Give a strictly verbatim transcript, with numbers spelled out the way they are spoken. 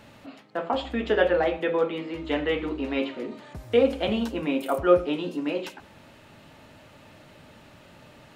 The first feature that I liked about is the generative image fill. Take any image, upload any image